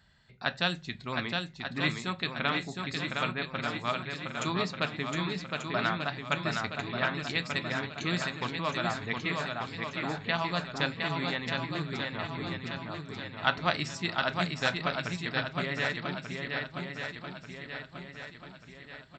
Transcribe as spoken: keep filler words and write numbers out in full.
अचल चित्रों में दृश्यों के क्रम को किसी पर्दे पर चौबीस प्रति चौबीस प्रति बनाता है प्रति सेकंड, यानी एक सेकंड में चौबीस फोटो अगर आप देखिएगा वो क्या होगा, चलते हुए यानी अथवा इससे अथवा इससे अधिक किया जाए